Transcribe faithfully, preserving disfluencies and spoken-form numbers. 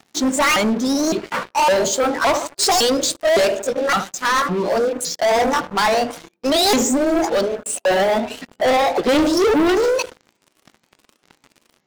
sein, die äh, schon oft Change-Projekte gemacht haben und äh, nochmal lesen und äh, äh, reviewen.